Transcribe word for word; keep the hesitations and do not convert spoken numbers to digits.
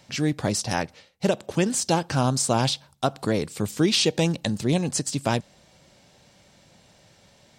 luxury price tag. Hit up quince.com slash upgrade for free shipping and three sixty-five.